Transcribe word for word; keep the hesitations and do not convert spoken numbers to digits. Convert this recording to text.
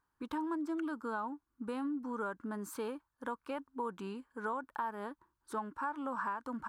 बिथांमोनजों लोगोआव बेम बुरड मोनसे रकेट बडी रड आरो जंफार लहा दंफायो।